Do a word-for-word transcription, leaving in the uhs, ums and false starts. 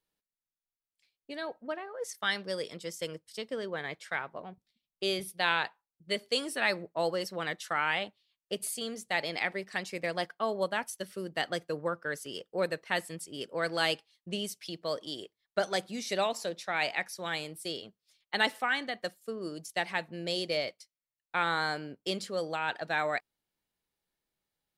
You know, what I always find really interesting, particularly when I travel, is that the things that I w- always want to try, it seems that in every country they're like, oh, well, that's the food that like the workers eat or the peasants eat or like these people eat. But like you should also try X, Y, and Z. And I find that the foods that have made it um, into a lot of our